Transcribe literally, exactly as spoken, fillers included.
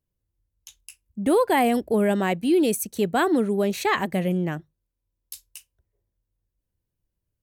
Dogayen ƙorama biyu ne suke ba mu ruwan sha a garin nan.